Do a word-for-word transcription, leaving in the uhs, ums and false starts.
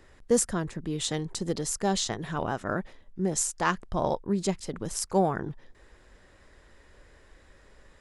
This contribution to the discussion, however, Miss Stackpole rejected with scorn.